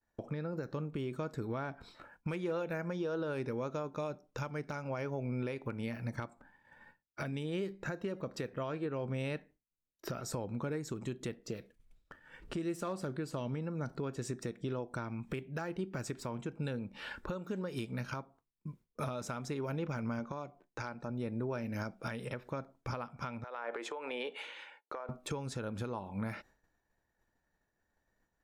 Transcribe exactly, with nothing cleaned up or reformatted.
นี่ตั้งแต่ต้นปีก็ถือว่าไม่เยอะนะไม่เยอะเลยแต่ว่าก็ก็ถ้าไม่ตั้งไว้คงเล็กกว่านี้นะครับอันนี้ถ้าเทียบกับเจ็ดร้อยกิโลเมตรสะสมก็ได้ ศูนย์จุดเจ็ดเจ็ด คีรีเซา สามจุดสอง มีน้ำหนักตัวเจ็ดสิบเจ็ดกิโลกรัมปิดได้ที่ แปดสิบสองจุดหนึ่ง เพิ่มขึ้นมาอีกนะครับเอ่อ สามสี่ วันที่ผ่านมาก็ทานตอนเย็นด้วยนะครับ ไอ เอฟ ก็พังทลายไปช่วงนี้ก็ช่วงเฉลิมฉลองนะ